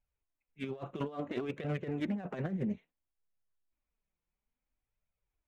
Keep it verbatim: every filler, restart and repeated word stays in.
Di waktu luang kayak weekend-weekend gini ngapain aja nih?